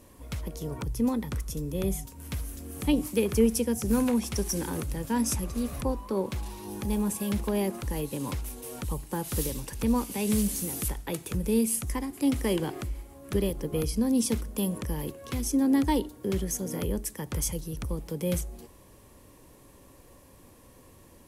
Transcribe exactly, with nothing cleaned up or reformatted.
履き心地も楽ちんです。はい、でじゅういちがつのもう一つのアウターがシャギーコート。これも先行予約会でもポップアップでもとても大人気になったアイテムです。カラー展開はグレーとベージュのに色展開、毛足の長いウール素材を使ったシャギーコートです。